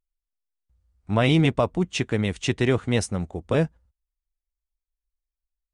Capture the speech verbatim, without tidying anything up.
Моими попутчиками в четырехместном купе